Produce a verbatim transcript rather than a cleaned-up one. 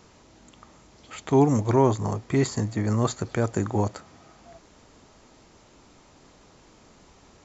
штурм грозного песня девяносто пятый год